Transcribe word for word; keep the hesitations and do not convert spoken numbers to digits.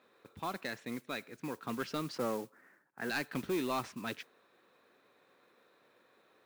podcasting, it's like it's more cumbersome. So I, I completely lost my. Tr-